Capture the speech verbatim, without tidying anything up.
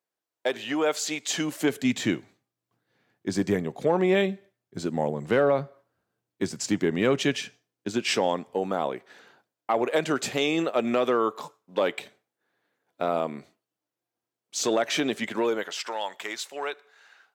at U F C two fifty-two? Is it Daniel Cormier? Is it Marlon Vera? Is it Stipe Miocic? Is it Sean O'Malley? I would entertain another like um, selection if you could really make a strong case for it.